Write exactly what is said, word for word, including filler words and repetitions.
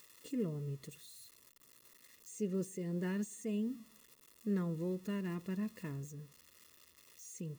quilômetros. Se você andar cem, não voltará para casa. Simples.